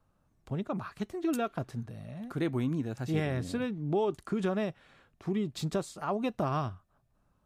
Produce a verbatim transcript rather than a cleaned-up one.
보니까 마케팅 전략 같은데. 그래 보입니다, 사실. 예, 쓰레 뭐 그 전에 둘이 진짜 싸우겠다.